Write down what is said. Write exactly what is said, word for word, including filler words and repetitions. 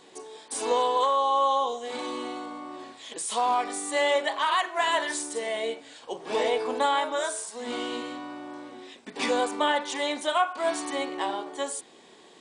slowly. It's hard to say that I'd rather stay awake when I'm asleep, because my dreams are bursting out to